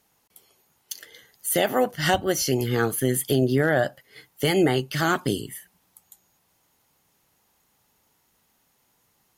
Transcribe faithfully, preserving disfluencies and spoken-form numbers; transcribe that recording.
Several publishing houses in Europe then made copies.